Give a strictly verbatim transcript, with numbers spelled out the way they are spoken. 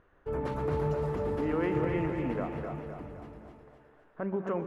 비오에이 중입니다. 한국 정부